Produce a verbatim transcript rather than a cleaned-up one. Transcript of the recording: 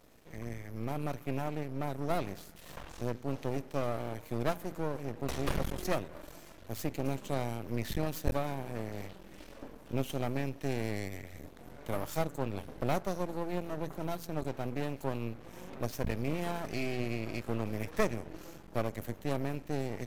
eh, más marginales, más rurales, desde el punto de vista geográfico y desde el punto de vista social. Así que nuestra misión será eh, no solamente trabajar con las platas del gobierno regional, sino que también con la Seremía y, y con los ministerios, para que efectivamente